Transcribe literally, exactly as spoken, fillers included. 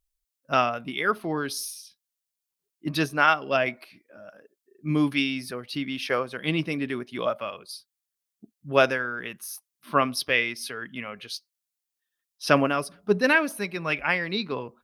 Uh, the Air Force, it does not like, uh, movies or T V shows or anything to do with U F Os, whether it's from space or, you know, just someone else. But then I was thinking like Iron Eagle.